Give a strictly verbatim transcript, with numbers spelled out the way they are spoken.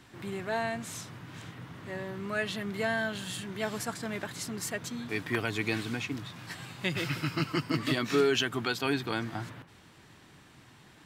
Bill Evans. Euh, moi, j'aime bien, j'aime bien ressortir mes partitions de Satie. Et puis Rage Against the Machine aussi. Et puis un peu Jaco Pastorius quand même. Hein.